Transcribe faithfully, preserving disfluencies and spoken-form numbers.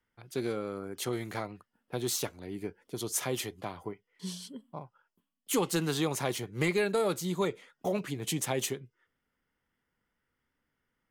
啊，这个邱云康他就想了一个叫做猜拳大会哦，就真的是用猜拳，每个人都有机会公平的去猜拳。